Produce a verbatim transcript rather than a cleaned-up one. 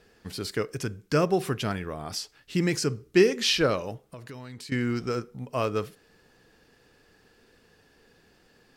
Francisco. It's a double for Johnny Ross. He makes a big show of going to the uh, the